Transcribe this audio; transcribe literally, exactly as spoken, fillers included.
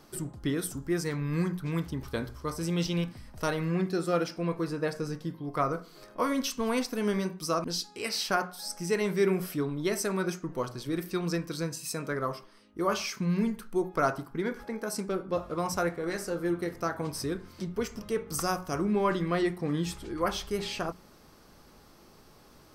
O peso, o peso é muito, muito importante, porque vocês imaginem estarem muitas horas com uma coisa destas aqui colocada. Obviamente isto não é extremamente pesado, mas é chato se quiserem ver um filme, e essa é uma das propostas, ver filmes em trezentos e sessenta graus. Eu acho muito pouco prático, primeiro porque tem que estar sempre a balançar a cabeça, a ver o que é que está a acontecer, e depois porque é pesado estar uma hora e meia com isto, eu acho que é chato.